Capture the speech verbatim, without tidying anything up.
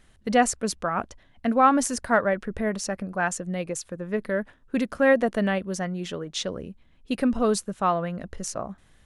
The desk was brought, and while Missus Cartwright prepared a second glass of negus for the vicar, who declared that the night was unusually chilly, he composed the following epistle.